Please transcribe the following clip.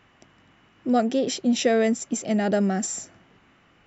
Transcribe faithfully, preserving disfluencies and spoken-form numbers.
mortgage insurance is another must